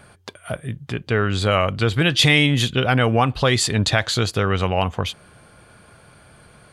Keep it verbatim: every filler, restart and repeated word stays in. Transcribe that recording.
there's uh, there's been a change. I know one place in Texas there was a law enforcement